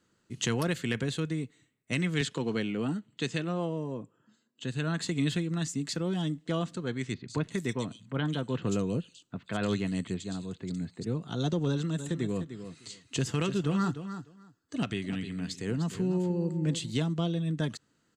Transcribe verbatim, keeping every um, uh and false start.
Και εγώ ρε φίλε πες ότι δεν βρίσκω κοπέλου και θέλω, και θέλω να ξεκινήσω γυμναστική, ξέρω να πιάω αυτοπεποίθηση. Που είναι θετικό. Μπορεί να είναι κακός ο λόγος, να βγάλω γενέτσες για να πάω στο γυμναστήριο, αλλά το αποτέλεσμα είναι θετικό. Και θεωρώ του τώρα, δεν να πήγαινε γυμναστήριο, αφού με τσιγιάν πάλι είναι εντάξει.